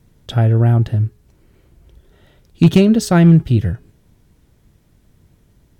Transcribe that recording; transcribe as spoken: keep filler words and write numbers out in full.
tied around him. He came to Simon Peter.